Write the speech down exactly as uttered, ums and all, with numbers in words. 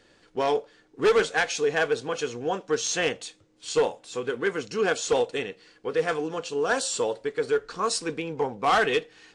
Well, rivers actually have as much as one percent salt. So the rivers do have salt in it, but they have much less salt because they're constantly being bombarded